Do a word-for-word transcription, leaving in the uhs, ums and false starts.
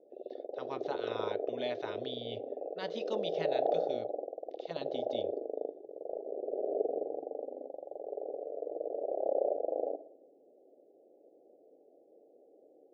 ทำความสะอาดดูแลสามีหน้าที่ก็มีแค่นั้นก็คือแค่นั้นจริงๆ